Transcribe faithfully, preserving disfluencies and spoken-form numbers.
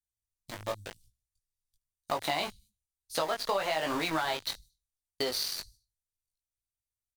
Okay, so let's go ahead and rewrite this